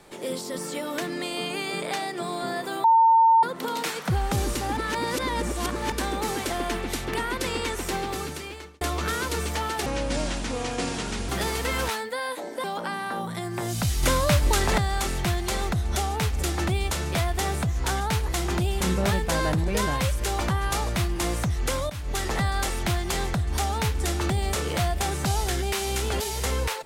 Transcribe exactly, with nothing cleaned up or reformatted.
It's just you and me and no other. Pull me closer, that's how I know you got me in so deep. Now I'm a star. Baby, when the go out and there's no one else, when you hold to me, yeah, that's all I need. When the lights go out and there's no one else, when you hold to me, yeah, that's all I need.